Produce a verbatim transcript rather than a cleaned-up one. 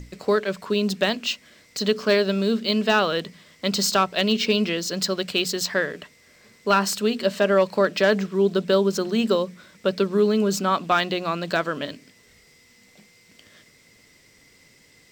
the Court of Queen's Bench to declare the move invalid and to stop any changes until the case is heard. Last week, a federal court judge ruled the bill was illegal, but the ruling was not binding on the government.